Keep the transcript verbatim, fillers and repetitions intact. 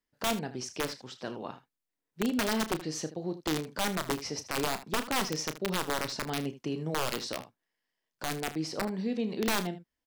Kannabiskeskustelua. Viime lähetyksessä puhuttiin kannabiksesta ja jokaisessa puheenvuorossa mainittiin nuoriso. Kannabis on hyvin yleinen